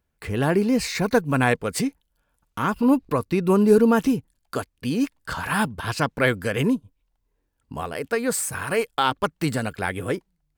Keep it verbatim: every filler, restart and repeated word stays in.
खेलाडीले शतक बनाएपछि आफ्नो प्रतिद्वन्द्वीहरूमाथि कति खराब भाषा प्रयोग गरे नि? मलाई त यो साह्रै आपत्तिजनक लाग्यो है।